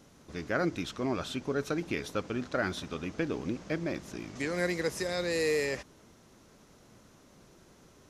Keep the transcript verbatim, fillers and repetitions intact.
che garantiscono la sicurezza richiesta per il transito dei pedoni e mezzi. Bisogna ringraziare